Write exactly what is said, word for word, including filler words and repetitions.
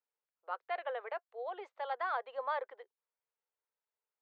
பக்தர்களை விட போலீஸ் தலை தான் அதிகமா இருக்குது.